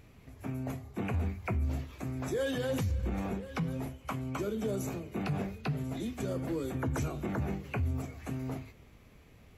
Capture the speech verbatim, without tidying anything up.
Yeah, yeah. Dirty Justin. Eat that boy. Jump.